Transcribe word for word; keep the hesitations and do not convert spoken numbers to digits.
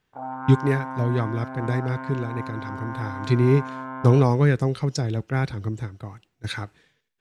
ยุคนี้เรายอมรับกันได้มากขึ้นแล้วในการถามคำถามทีนี้น้องๆก็จะต้องเข้าใจแล้วกล้าถามคำถามก่อนนะครับ